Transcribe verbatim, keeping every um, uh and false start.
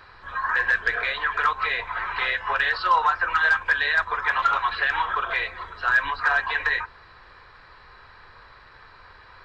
Desde pequeño creo que, que por eso va a ser una gran pelea, porque nos conocemos, porque sabemos cada quien de...